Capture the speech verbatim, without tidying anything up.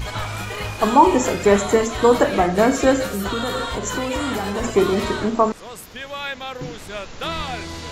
Among the suggestions floated by nurses included exposing younger students to information